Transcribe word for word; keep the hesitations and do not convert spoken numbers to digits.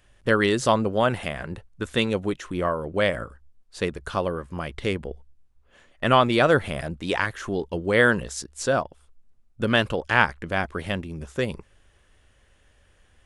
There is, on the one hand, the thing of which we are aware, say the color of my table, and on the other hand, the actual awareness itself, the mental act of apprehending the thing.